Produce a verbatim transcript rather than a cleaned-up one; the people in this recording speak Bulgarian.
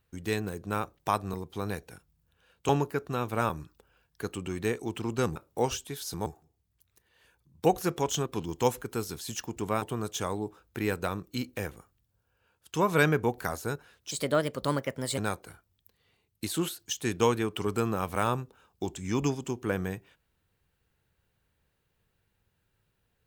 дойде на една паднала планета. Томъкът на Авраам, като дойде от рода му, още в само. Бог започна подготовката за всичко това начало при Адам и Ева. В това време Бог каза, че ще дойде потомъкът на жената. Исус ще дойде от рода на Авраам, от Юдовото племе,